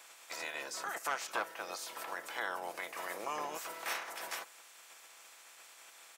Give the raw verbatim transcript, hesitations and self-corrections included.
Easy it is. Our first step to this repair will be to remove